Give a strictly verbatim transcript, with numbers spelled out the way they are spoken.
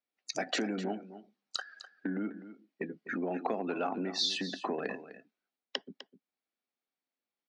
Actuellement, le est le plus grand corps de l'armée sud-coréenne.